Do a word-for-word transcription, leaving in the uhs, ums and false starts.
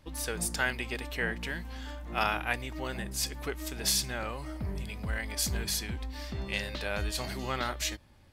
So it's time to get a character. Uh, I need one that's equipped for the snow, meaning wearing a snowsuit, and uh, there's only one option.